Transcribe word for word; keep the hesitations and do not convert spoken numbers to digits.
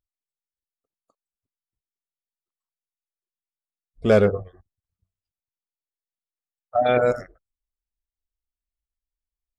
Claro. Ah,